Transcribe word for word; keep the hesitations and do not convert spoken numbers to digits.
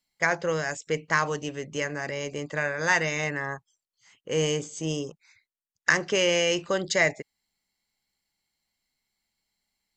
Che altro aspettavo di, ve- di andare, di entrare all'arena. E sì, anche i concerti.